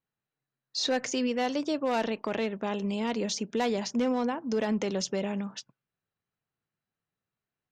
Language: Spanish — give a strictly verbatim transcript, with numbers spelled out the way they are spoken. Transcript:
Su actividad le llevó a recorrer balnearios y playas de moda durante los veranos.